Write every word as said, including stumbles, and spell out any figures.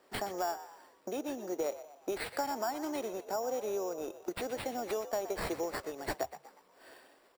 さんはリビングで椅子から前のめりに倒れるようにうつ伏せの状態で死亡していました。